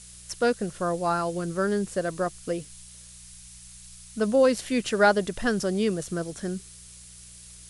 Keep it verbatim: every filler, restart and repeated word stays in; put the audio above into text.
spoken for a while when Vernon said abruptly, "The boy's future rather depends on you, Miss Middleton."